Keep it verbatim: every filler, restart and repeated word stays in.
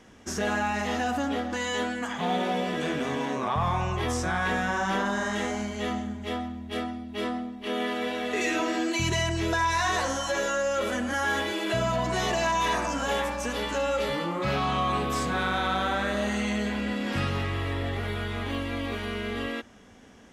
Said I haven't been home in a long time. You needed my love, and I know that I left at the wrong time.